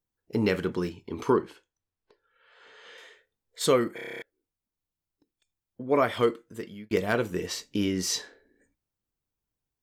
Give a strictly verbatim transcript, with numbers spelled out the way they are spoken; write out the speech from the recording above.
inevitably improve. So what I hope that you get out of this is